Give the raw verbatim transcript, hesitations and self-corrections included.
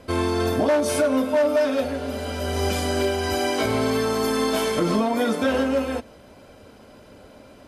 won't settle for less as long as there